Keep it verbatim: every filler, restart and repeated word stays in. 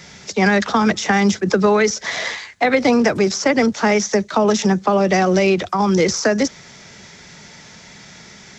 You know, climate change with the voice, everything that we've set in place, the coalition have followed our lead on this. So this